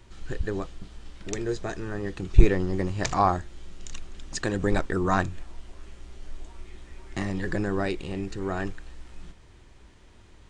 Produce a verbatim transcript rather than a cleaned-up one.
Hit the Windows button on your computer and you're going to hit R. It's going to bring up your run. And you're going to write in to run